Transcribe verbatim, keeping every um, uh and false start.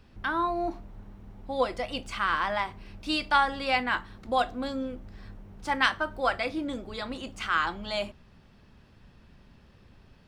เอาโหยจะอิจฉาอะไรทีตอนเรียนอ่ะบทมึงชนะประกวดได้ที่หนึ่งกูยังไม่อิจฉามึงเลย